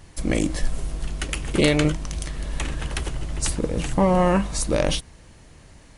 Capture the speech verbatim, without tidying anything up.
made in var slash